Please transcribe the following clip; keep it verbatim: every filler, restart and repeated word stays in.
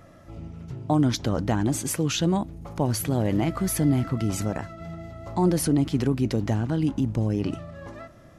Ono što danas slušamo poslao je neko sa nekog izvora. Onda su neki drugi dodavali i bojili.